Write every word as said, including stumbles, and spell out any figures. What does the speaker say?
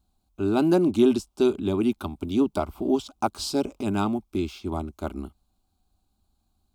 London Guilds تہٕ لیوری کمپنیَو طرفہٕ اوس اکثر انعامہٕ پیش یِوان کرنہٕ۔